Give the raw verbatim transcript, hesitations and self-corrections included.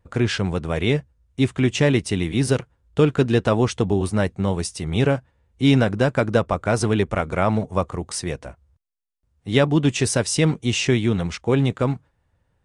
крышам во дворе и включали телевизор только для того, чтобы узнать новости мира, и иногда, когда показывали программу «Вокруг света». Я, будучи совсем еще юным школьником,